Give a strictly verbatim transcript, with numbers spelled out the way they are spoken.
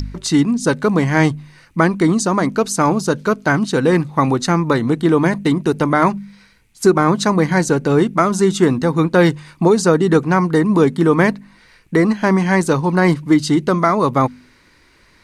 chín, giật cấp mười hai. Bán kính gió mạnh cấp sáu, giật cấp tám trở lên, khoảng một trăm bảy mươi ki lô mét tính từ tâm bão. Dự báo trong mười hai giờ tới, bão di chuyển theo hướng Tây, mỗi giờ đi được năm đến mười ki lô mét. Đến hai mươi hai giờ hôm nay, vị trí tâm bão ở vào